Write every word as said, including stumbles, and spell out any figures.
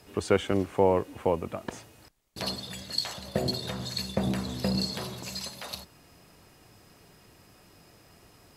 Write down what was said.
procession for, for the dance.